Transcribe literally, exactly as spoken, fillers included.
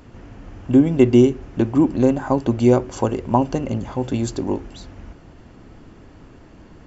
during the day the group learnt how to gear up for the mountain and how to use the ropes